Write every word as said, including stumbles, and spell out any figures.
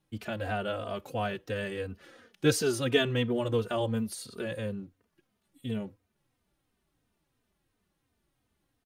he kind of had a, a quiet day. And this is, again, maybe one of those elements, and, you know,